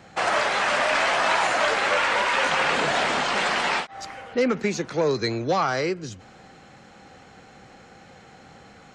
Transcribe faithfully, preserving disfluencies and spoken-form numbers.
Name a piece of clothing wives